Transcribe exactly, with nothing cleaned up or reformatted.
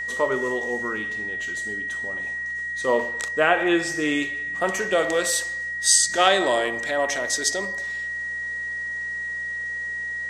It's probably a little over eighteen inches, maybe twenty. So that is the Hunter Douglas Skyline panel track system.